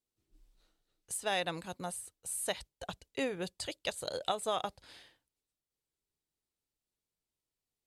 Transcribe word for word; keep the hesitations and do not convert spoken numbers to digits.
Sverigedemokraternas sätt att uttrycka sig. Alltså att